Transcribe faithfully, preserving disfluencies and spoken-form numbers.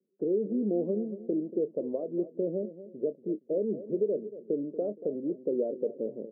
Crazy Mohan film के संवाद लिखते हैं, जबकि एम घिबरन फिल्म का संगीत तैयार करते हैं।